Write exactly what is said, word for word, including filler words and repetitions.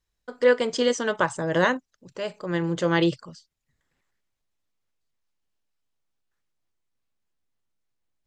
No creo que en Chile eso no pasa, ¿verdad? Ustedes comen mucho mariscos.